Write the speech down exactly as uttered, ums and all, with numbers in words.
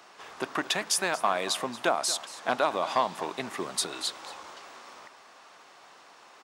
that protects their eyes from dust and other harmful influences.